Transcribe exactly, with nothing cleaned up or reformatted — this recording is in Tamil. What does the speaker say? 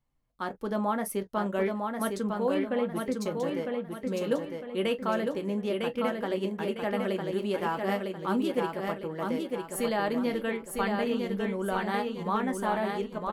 அற்புதமான சிற்பங்கள் மற்றும் கோயில்களை விட்டுச் சென்றது. மேலும் இடைக்கால தென்னிந்திய கட்டிடக்கலையின் அடித்தளங்களை நிறுவியதாக அங்கீகரிக்கப்பட்டுள்ளது. சில அறிஞர்கள் பண்டைய இந்து நூலான மானசார